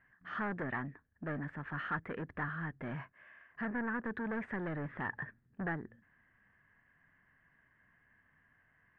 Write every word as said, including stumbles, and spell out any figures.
حاضرا بين صفحات إبداعاته. هذا العدد ليس للرثاء، بل